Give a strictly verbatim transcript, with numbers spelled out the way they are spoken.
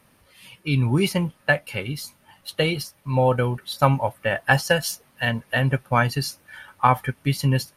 In recent decades, states modeled some of their assets and enterprises after business